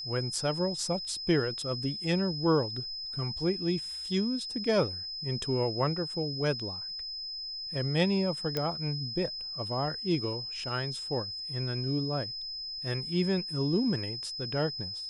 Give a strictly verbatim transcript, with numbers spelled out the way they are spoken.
when several such spirits of the inner world completely fuse together into a wonderful wedlock, and many a forgotten bit of our ego shines forth in a new light, and even illuminates the darkness